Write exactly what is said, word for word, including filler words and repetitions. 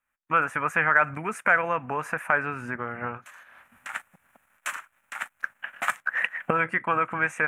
Mano, se você jogar duas pérolas boas, você faz o zero já. Lembro que quando eu comecei